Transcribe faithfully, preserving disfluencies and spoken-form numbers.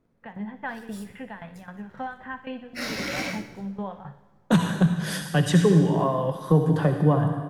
感觉它像一个仪式感一样，就是喝完咖啡就自己开始工作了。啊，其实我喝不太惯，